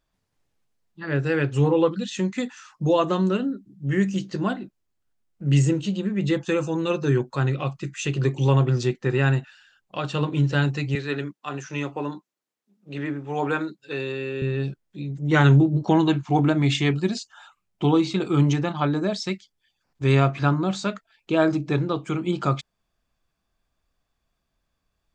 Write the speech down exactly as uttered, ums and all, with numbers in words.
Evet, evet, zor olabilir çünkü bu adamların büyük ihtimal bizimki gibi bir cep telefonları da yok. Hani aktif bir şekilde kullanabilecekleri. Yani açalım internete girelim hani şunu yapalım gibi bir problem, eee, yani bu, bu konuda bir problem yaşayabiliriz. Dolayısıyla önceden halledersek veya planlarsak geldiklerinde atıyorum ilk